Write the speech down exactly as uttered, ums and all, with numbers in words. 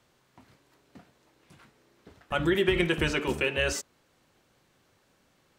I'm really big into physical fitness.